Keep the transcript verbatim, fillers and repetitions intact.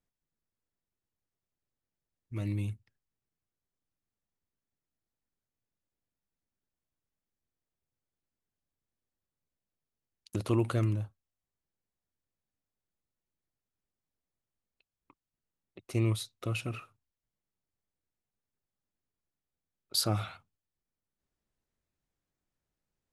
من مين؟ ده طوله كام ده؟ ميتين وستاشر. صح.